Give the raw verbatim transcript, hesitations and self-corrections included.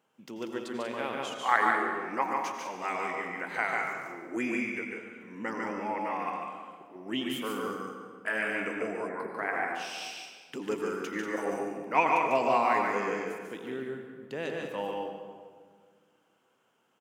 Delivered to my house. I will not allow you to have weed, marijuana, reefer, and or grass delivered to your home. Not while I live. But you're dead, though.